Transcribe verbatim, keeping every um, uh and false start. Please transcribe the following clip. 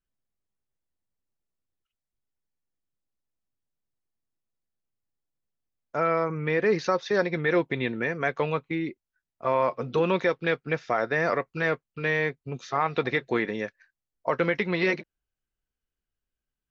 अ, मेरे हिसाब से यानी कि मेरे ओपिनियन में मैं कहूंगा कि अ, दोनों के अपने अपने फायदे हैं और अपने अपने नुकसान तो देखिए कोई नहीं है। ऑटोमेटिक में ये है